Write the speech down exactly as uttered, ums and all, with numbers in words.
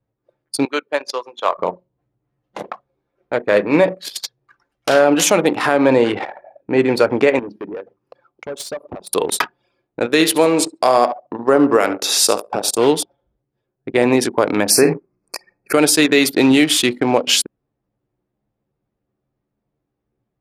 Some good pencils and charcoal. Okay, next, uh, I'm just trying to think how many mediums I can get in this video. I'll try soft pastels. Now these ones are Rembrandt soft pastels. Again, these are quite messy. If you want to see these in use, you can watch